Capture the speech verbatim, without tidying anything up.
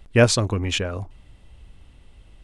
Yes, Uncle Michel.